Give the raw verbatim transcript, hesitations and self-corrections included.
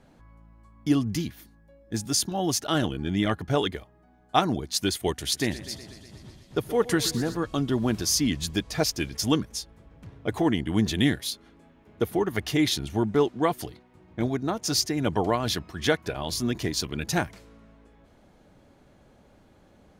Ile d'If is the smallest island in the archipelago on which this fortress stands. The fortress never underwent a siege that tested its limits. According to engineers, the fortifications were built roughly and would not sustain a barrage of projectiles in the case of an attack.